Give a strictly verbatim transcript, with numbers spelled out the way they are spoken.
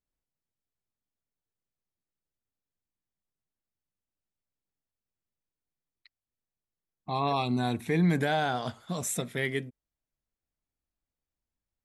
اه، انا الفيلم ده اثر فيا جدا.